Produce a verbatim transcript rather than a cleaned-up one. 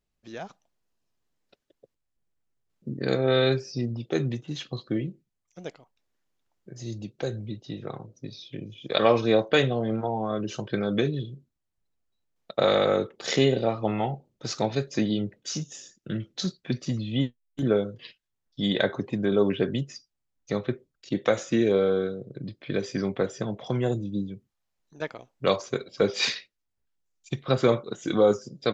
Billard? Euh, si je dis pas de bêtises, je pense que oui. Ah, d'accord. Si je dis pas de bêtises, hein. Si je- je- Alors, je regarde pas énormément euh, le championnat belge, euh, très rarement, parce qu'en fait, il y a une petite, une toute petite ville euh, qui est à côté de là où j'habite, qui en fait, qui est passée euh, depuis la saison passée en première division. D'accord. Alors, ça, ça c'est c'est pas ça, c'est bah, c'est- ça